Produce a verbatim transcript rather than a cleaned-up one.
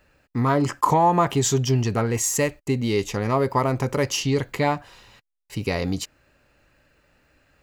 Ma il coma che soggiunge dalle sette e dieci alle nove e quarantatré circa, figa, amici.